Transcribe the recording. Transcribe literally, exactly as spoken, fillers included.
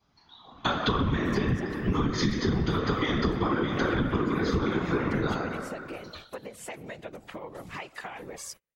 Actualmente no existe un tratamiento para evitar el progreso de la enfermedad.